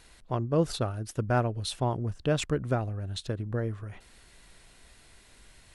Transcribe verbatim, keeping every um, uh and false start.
On both sides, the battle was fought with desperate valor and a steady bravery.